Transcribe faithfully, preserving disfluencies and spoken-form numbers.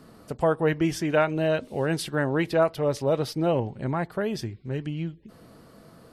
to parkway b c dot net or Instagram. Reach out to us. Let us know. Am I crazy? Maybe you